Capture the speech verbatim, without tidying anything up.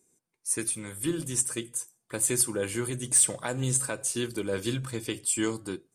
C'est une ville-district placée sous la juridiction administrative de la ville-préfecture de